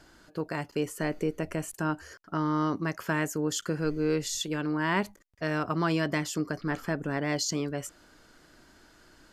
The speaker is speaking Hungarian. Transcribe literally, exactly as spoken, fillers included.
átvészeltétek ezt a, a megfázós, köhögős januárt. A mai adásunkat már február elsején vesz.